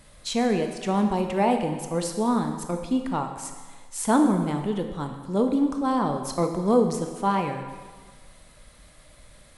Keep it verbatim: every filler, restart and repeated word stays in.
chariots drawn by dragons or swans or peacocks. Some were mounted upon floating clouds or globes of fire.